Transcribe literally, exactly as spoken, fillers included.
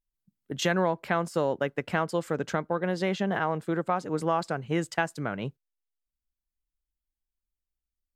general counsel, like the counsel for the Trump organization, Alan Futerfas, it was lost on his testimony.